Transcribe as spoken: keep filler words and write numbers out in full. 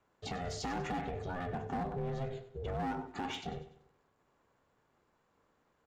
So the soundtrack included the folk music, doo-wop, kushtin.